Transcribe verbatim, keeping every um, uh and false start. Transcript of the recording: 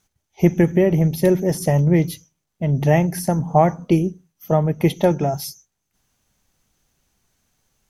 He prepared himself a sandwich and drank some hot tea from a crystal glass.